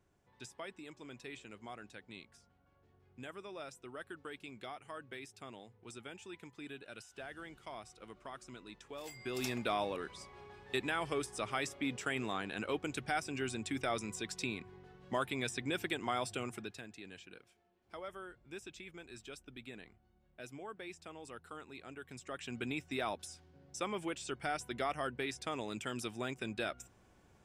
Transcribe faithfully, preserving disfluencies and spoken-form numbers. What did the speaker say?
despite the implementation of modern techniques. Nevertheless, the record-breaking Gotthard Base Tunnel was eventually completed at a staggering cost of approximately twelve billion dollars. It now hosts a high-speed train line and opened to passengers in two thousand sixteen, marking a significant milestone for the T E N T initiative. However, this achievement is just the beginning, as more base tunnels are currently under construction beneath the Alps, some of which surpass the Gotthard Base Tunnel in terms of length and depth.